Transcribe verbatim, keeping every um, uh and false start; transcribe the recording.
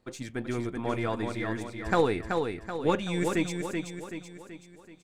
what she's been doing with the money all these years. Tell me, tell me, what do you think?